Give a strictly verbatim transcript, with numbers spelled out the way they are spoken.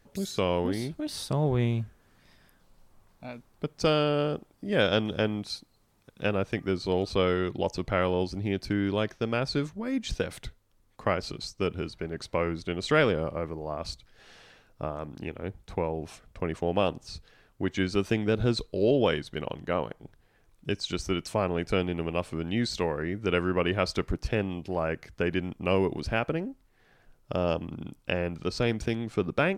We saw we. We saw we. Uh, but uh, yeah, and and and I think there's also lots of parallels in here to like the massive wage theft crisis that has been exposed in Australia over the last, um, you know, twelve, twenty-four months, which is a thing that has always been ongoing. It's just that it's finally turned into enough of a news story that everybody has to pretend like they didn't know it was happening. Um, and the same thing for the bank.